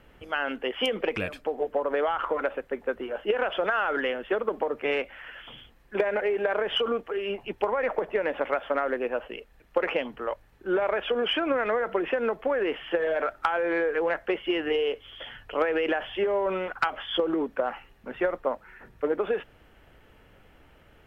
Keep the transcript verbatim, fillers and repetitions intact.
siempre queda claro. un poco por debajo de las expectativas. Y es razonable, ¿no es cierto? Porque la, la resolu- y, y por varias cuestiones es razonable que es así. Por ejemplo, la resolución de una novela policial no puede ser al, una especie de revelación absoluta, ¿no es cierto? Porque entonces